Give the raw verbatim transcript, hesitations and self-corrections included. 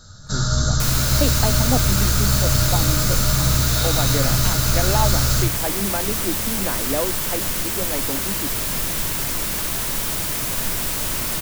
ติดไปทั้งหมดจริงๆคือหกวันเจ็ดค่ะโอ้มาเดี๋ยวนะอ่ะงั้นเล่าหน่อยติดพายุหิมะนี่คือที่ไหนแล้วใช้ชีวิตยังไงตรงที่ติด